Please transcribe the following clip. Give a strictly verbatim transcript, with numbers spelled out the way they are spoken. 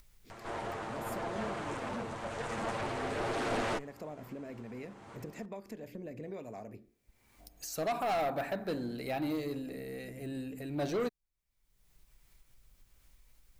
هناك طبعا افلام اجنبيه، انت بتحب اكتر الافلام الاجنبي ولا العربي؟ الصراحه بحب ال يعني الماجوريتي